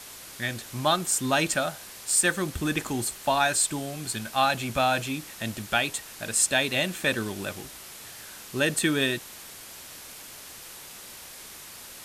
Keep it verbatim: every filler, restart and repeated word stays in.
And months later, several political firestorms and argy-bargy and debate at a state and federal level led to a